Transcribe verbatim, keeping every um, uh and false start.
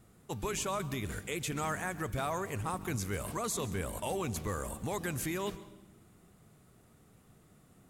Bush Hog Dealer, H and R AgriPower in Hopkinsville, Russellville, Owensboro, Morganfield,